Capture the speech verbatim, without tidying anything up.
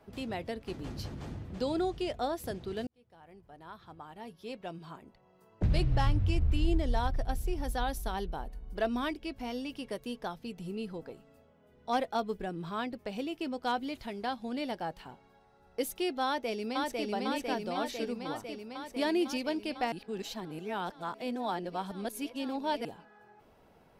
Anti matter के बीच दोनों के असंतुलन के कारण बना हमारा ये ब्रह्मांड। बिग बैंग के तीन लाख अस्सी हजार साल बाद ब्रह्मांड के फैलने की गति काफी धीमी हो गई और अब ब्रह्मांड पहले के मुकाबले ठंडा होने लगा था। इसके बाद एलिमेंट्स के बनने का दौर शुरू हुआ, यानी जीवन के पैदा।